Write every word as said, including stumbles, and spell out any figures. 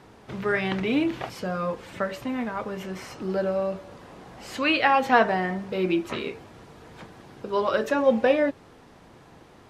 Brandy. So first thing I got was this little Sweet as Heaven baby tea. With a little, it's got a little bear.